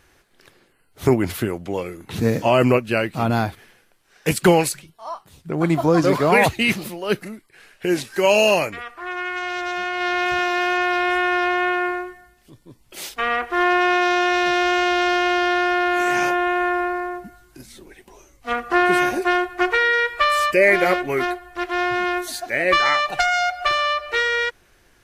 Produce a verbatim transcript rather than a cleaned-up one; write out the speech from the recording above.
The Winfield Blues. Yeah. I'm not joking. I know. It's Gonski. Oh. The Winnie Blues the are gone. The Winnie Blue is gone. Yeah. This is the Winnie Blue. Stand up, Luke. Stand up.